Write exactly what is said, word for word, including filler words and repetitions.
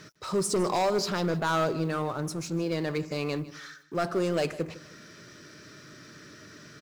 posting all the time about, you know, on social media and everything. And luckily, like the